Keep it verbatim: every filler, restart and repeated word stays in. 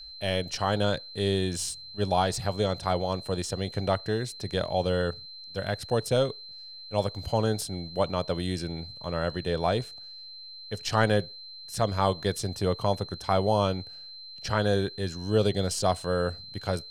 and China is relies heavily on Taiwan for the semiconductors to get all their their exports out and all the components and whatnot that we use in on our everyday life. If China somehow gets into a conflict with Taiwan, China is really going to suffer because